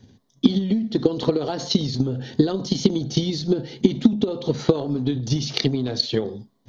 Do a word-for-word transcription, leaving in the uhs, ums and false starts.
Il lutte contre le racisme, l'antisémitisme et toute autre forme de discrimination.